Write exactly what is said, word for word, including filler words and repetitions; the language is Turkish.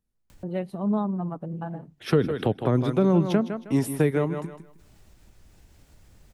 alacaksın? Onu anlamadım ben. Şöyle, Şöyle toptancıdan alacağım. Instagram'da